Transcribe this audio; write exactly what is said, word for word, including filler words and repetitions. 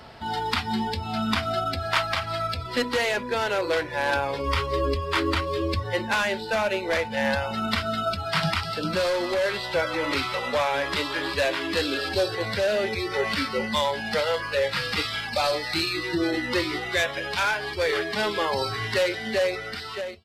Today I'm gonna learn how, and I am starting right now. To know where to start, you'll need the y-intercept, then the slope will tell you where to go on from there. If you follow these rules, then you'll grab it, I swear. Come on, stay, stay, stay.